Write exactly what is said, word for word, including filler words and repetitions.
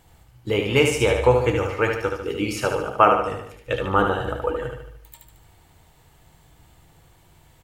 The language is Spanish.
La iglesia acoge los restos de Luisa Bonaparte, hermana de Napoleón.